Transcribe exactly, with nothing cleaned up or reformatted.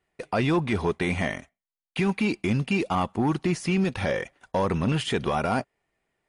अयोग्य होते हैं, क्योंकि इनकी आपूर्ति सीमित है और मनुष्य द्वारा